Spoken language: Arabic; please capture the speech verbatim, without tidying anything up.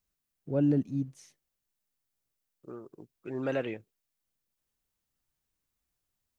ولا الايدز؟ مم، الملاريا.